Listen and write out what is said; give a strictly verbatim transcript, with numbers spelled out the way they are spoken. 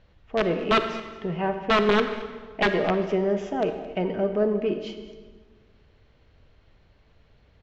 for the beach to have filming at the original site, an urban beach.